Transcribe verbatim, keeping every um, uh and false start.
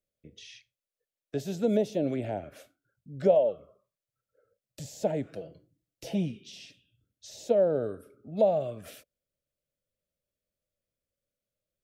This is the mission we have. Go, disciple, teach, serve, love.